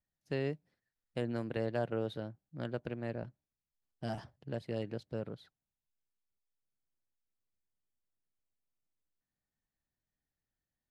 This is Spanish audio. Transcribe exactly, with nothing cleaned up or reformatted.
Sí, El nombre de la rosa, no es la primera. Ah, La ciudad y los perros.